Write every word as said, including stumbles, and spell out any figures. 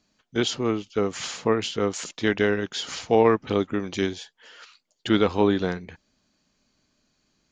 This was the first of Theoderic's four pilgrimages to the Holy Land.